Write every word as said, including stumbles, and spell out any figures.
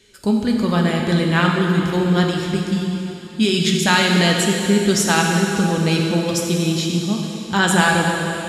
Komplikované byly námluvy dvou mladých lidí, jejichž vzájemné city dosáhly toho nejchoulostivějšího a zároveň